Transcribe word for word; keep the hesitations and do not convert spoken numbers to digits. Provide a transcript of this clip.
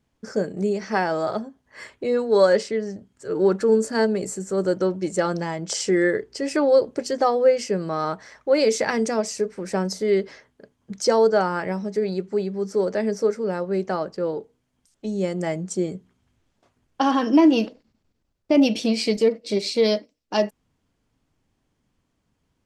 很厉害了，因为我是我中餐每次做的都比较难吃，就是我不知道为什么，我也是按照食谱上去呃教的啊，然后就是一步一步做，但是做出来味道就一言难尽。啊，那你那你平时就只是